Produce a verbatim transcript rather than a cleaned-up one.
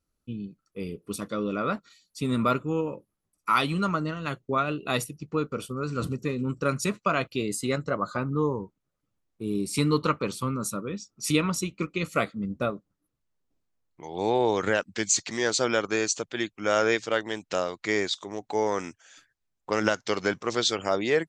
y eh, pues acaudalada. Sin embargo, hay una manera en la cual a este tipo de personas las meten en un trance para que sigan trabajando eh, siendo otra persona, ¿sabes? Se llama así, creo que fragmentado. Oh, rea- pensé que me ibas a hablar de esta película de Fragmentado, que es como con, con el actor del profesor Javier,